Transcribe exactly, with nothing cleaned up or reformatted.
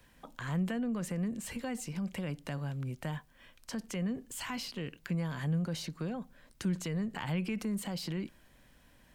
안다는 것에는 세 가지 형태가 있다고 합니다. 첫째는 사실을 그냥 아는 것이고요. 둘째는 알게 된 사실을